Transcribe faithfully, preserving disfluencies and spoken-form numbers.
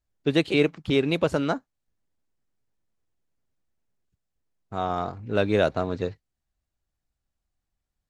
तुझे खीर खीर नहीं पसंद ना? हाँ, लग ही रहा था मुझे।